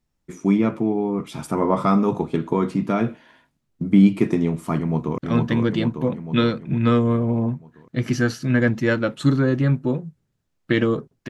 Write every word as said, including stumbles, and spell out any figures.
Fui a por, o sea, estaba bajando, cogí el coche y tal, vi que tenía un fallo motor, Aún tengo tiempo. No, no, es quizás una cantidad absurda de tiempo, pero